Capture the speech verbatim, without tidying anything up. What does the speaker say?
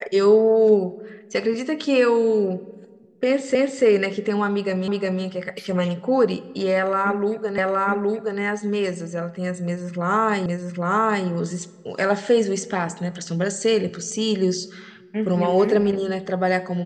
Eu. Você acredita que eu pensei, né, que tem uma amiga minha, amiga minha que é, que é manicure e ela aluga, né, ela aluga, né, as mesas. Ela tem as mesas lá, e mesas lá, e os, es- ela fez o espaço, né, para sobrancelha, para cílios, para uma outra Uhum. menina trabalhar como